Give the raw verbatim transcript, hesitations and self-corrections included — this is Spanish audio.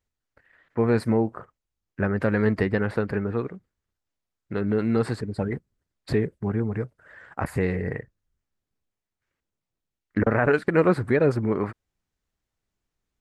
Pop Smoke, lamentablemente ya no está entre nosotros. No, no, no sé si lo sabía. Sí, murió, murió. Hace... Lo raro es que no lo supieras.